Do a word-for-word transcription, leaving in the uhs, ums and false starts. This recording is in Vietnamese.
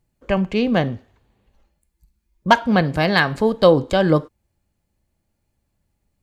trong trí mình, bắt mình phải làm phu tù cho luật.